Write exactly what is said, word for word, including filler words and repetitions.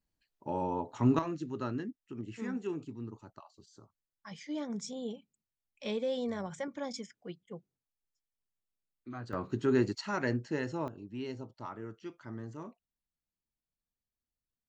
어, 관광지보다는 좀 이제 응. 휴양지 온 기분으로 갔다 왔었어. 아, 휴양지? 엘에이나 막 음. 샌프란시스코 이쪽. 맞아. 그쪽에 이제 차 렌트해서 위에서부터 아래로 쭉 가면서